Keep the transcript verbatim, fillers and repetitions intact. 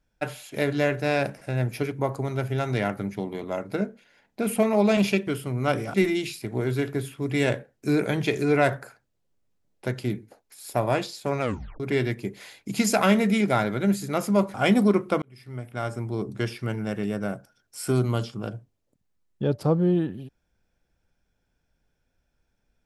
Evlerde e, çocuk bakımında falan da yardımcı oluyorlardı. De sonra olayın şey yapıyorsunuz. Bunlar ya, değişti. Bu özellikle Suriye, Ir- önce Irak'taki savaş, sonra Suriye'deki. İkisi aynı değil galiba, değil mi? Siz nasıl bak? Aynı grupta mı düşünmek lazım bu göçmenleri ya da sığınmacıları? Ya tabii